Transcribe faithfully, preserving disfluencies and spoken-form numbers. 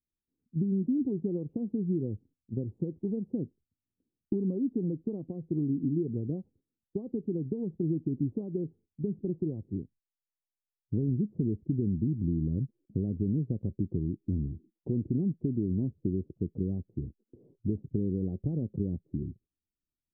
din timpul celor șase zile, verset cu verset. Urmăriți în lectura pastorului Ilie Bledea toate cele douăsprezece episoade despre creație. Vă invit să deschidem Bibliile la Geneza, capitolul unu. Continuăm studiul nostru despre creație, despre relatarea creației.